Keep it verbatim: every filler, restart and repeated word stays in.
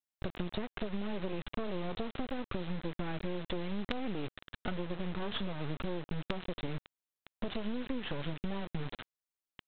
but subjective naively fully adjust what our present society is doing daily, under the compulsion of a supposed necessity, which is nothing short of madness.